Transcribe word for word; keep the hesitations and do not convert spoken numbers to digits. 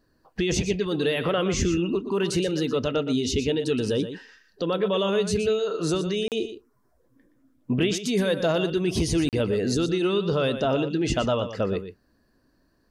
প্রিয় শিক্ষার্থী বন্ধুরা, এখন আমি শুরু করেছিলাম যে কথাটা দিয়ে, সেখানে চলে যাই। তোমাকে বলা হয়েছিল যদি বৃষ্টি হয় তাহলে তুমি খিচুড়ি খাবে, যদি রোদ হয় তাহলে তুমি সাদা ভাত খাবে।